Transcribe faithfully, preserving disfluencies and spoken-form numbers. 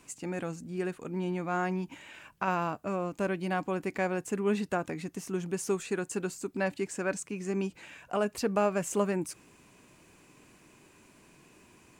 s těmi rozdíly v odměňování a o, ta rodinná politika je velice důležitá, takže ty služby jsou široce dostupné v těch severských zemích, ale třeba ve Slovinsku.